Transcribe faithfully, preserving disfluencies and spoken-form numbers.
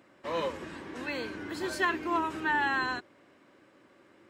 اوه وي باش نشاركوهم